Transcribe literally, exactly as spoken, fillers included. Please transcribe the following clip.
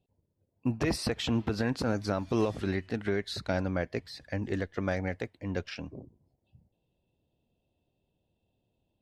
This section presents an example of related rates kinematics and electromagnetic induction.